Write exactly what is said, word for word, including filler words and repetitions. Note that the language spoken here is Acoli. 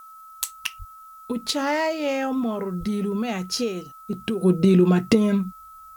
Ucaya aye omoto odilo me acel i tuko odilo matin.